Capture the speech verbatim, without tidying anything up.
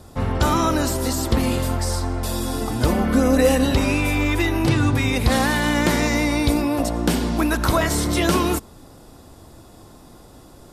Honesty speaks. I'm no good at leaving you behind when the questions